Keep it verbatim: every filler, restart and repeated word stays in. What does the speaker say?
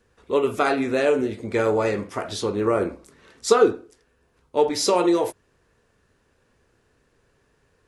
A lot of value there, and then you can go away and practice on your own. So, I'll be signing off.